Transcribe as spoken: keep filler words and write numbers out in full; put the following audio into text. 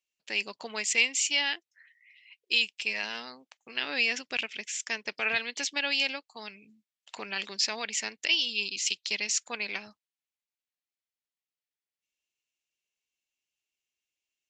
te digo, como esencia y queda una bebida súper refrescante, pero realmente es mero hielo con, con algún saborizante y si quieres con helado.